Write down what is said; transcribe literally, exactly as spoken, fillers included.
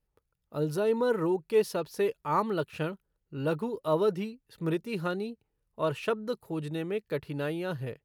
Alzheimer रोग के सबसे आम लक्षण लघु अवधि स्मृति हानि और शब्द खोजने में कठिनाइयाँ हैं।